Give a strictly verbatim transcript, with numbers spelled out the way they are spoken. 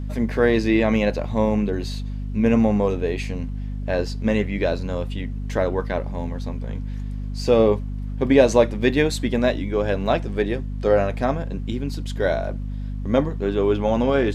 Nothing crazy. I mean, it's at home. There's minimal motivation, as many of you guys know if you try to work out at home or something. So, hope you guys liked the video. Speaking of that, you can go ahead and like the video, throw it on a comment, and even subscribe. Remember, there's always more on the way.